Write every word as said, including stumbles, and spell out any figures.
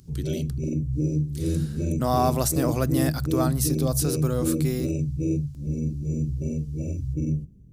být líp. No a vlastně ohledně aktuální situace zbrojovky